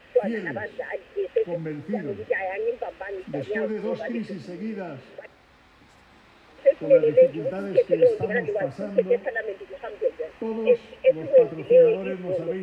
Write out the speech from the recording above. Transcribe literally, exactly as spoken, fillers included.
fiel, convencido, después de dos crisis seguidas, con las dificultades que estamos pasando, todos los patrocinadores nos habéis